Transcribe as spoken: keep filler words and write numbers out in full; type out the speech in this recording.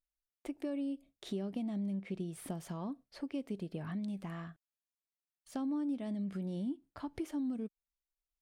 특별히 기억에 남는 글이 있어서 소개해드리려 합니다. 서먼이라는 분이 커피 선물을